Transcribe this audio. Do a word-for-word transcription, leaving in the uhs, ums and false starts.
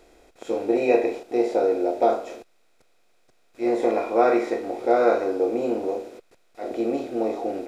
sombría tristeza del lapacho. Pienso en las varices mojadas del domingo, aquí mismo y junto